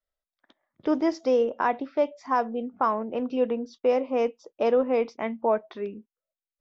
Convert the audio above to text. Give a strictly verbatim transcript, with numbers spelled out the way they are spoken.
To this day, artifacts have been found including spearheads, arrowheads and pottery.